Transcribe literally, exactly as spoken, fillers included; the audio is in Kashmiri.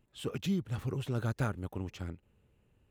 سُہ عجیٖب نفر اوس لگاتار مےٚ کُن وُچھان۔